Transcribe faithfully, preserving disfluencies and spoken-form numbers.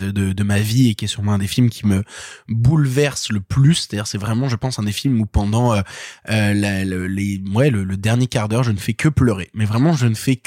de, de, de ma vie et qui est sûrement un des films qui me bouleverse le plus. C'est-à-dire, c'est vraiment, je pense, un des films où pendant euh, euh, la, le, les, ouais, le, le dernier quart d'heure, je ne fais que pleurer. Mais vraiment, je ne fais